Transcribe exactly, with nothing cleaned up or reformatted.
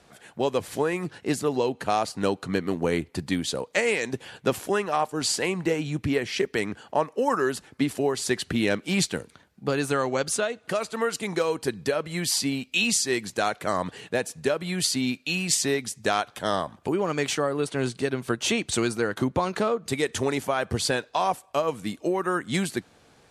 Well, the Fling is the low-cost, no-commitment way to do so. And the Fling offers same-day U P S shipping on orders before six p.m. Eastern. But is there a website? Customers can go to W C E Cigs dot com. That's W C E Cigs dot com. But we want to make sure our listeners get them for cheap. So is there a coupon code? To get twenty-five percent off of the order, use the